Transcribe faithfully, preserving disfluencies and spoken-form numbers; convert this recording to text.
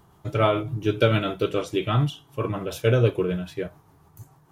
El central, juntament amb tots els lligands, formen l'esfera de coordinació.